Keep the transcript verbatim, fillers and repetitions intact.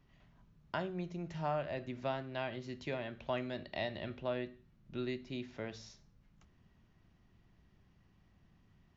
I'm meeting Tal at Devan Nair Institute of Employment and Employability first